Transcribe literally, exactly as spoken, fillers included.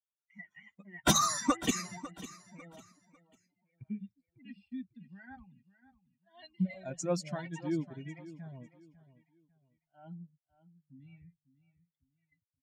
Shoot the ground. That's what I was trying to do, but it didn't count. Um, me.